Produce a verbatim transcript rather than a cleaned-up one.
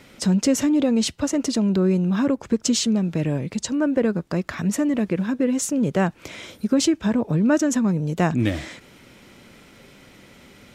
전체 산유량의 십 퍼센트 정도인 하루 구백칠십만 배럴, 이렇게 천만 배럴 가까이 감산을 하기로 합의를 했습니다. 이것이 바로 얼마 전 상황입니다. 네.